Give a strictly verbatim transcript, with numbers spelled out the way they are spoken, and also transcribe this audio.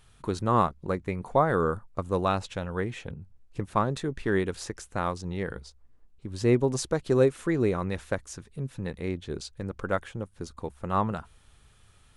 was not, like the Inquirer of the last generation, confined to a period of six thousand years. He was able to speculate freely on the effects of infinite ages in the production of physical phenomena.